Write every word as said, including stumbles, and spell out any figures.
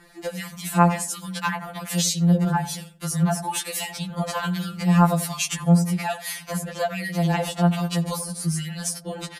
Da werden die Fahrgäste rund hundert verschiedene Bereiche. Besonders gut gefällt ihnen unter anderem der Haverford-Störungsticker, das mittlerweile der Live-Standort der Busse zu sehen ist, und